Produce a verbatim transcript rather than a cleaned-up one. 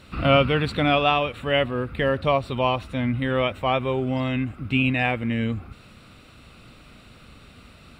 Uh, they're just going to allow it forever. Caritas of Austin here at five oh one Dean Avenue.